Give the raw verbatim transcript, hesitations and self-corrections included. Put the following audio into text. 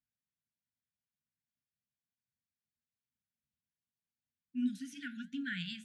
No sé si la última es.